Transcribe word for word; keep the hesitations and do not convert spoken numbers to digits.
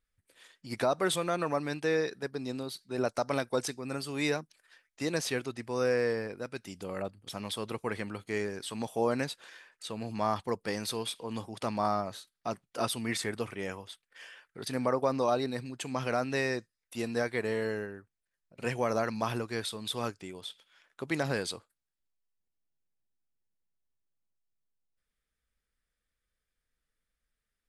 Y que cada persona normalmente, dependiendo de la etapa en la cual se encuentra en su vida, tiene cierto tipo de, de apetito, ¿verdad? O sea, nosotros, por ejemplo, que somos jóvenes, somos más propensos o nos gusta más a- asumir ciertos riesgos. Pero sin embargo, cuando alguien es mucho más grande, tiende a querer resguardar más lo que son sus activos. ¿Qué opinas de eso?